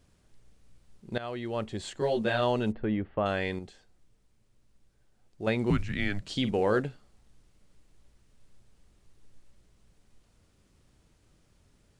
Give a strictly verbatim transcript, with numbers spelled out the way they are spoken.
Now you want to scroll down until you find Language and Keyboard.